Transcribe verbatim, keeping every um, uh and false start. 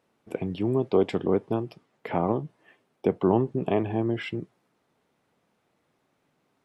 Ein junger deutscher Leutnant, Karl, der blonden Einheimischen